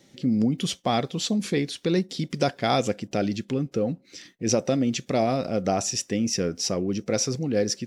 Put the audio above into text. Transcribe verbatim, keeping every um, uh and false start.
que muitos partos são feitos pela equipe da casa que está ali de plantão, exatamente para dar assistência de saúde para essas mulheres que